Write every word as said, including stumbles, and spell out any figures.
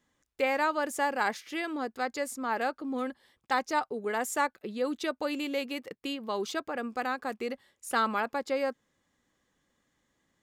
तेरा वर्सा राश्ट्रीय म्हत्वाचें स्मारक म्हूण ताच्या उगडासाक येवचे पयलीं लेगीत ती वंशपरंपरांखातीर सांबाळपाचें यत्न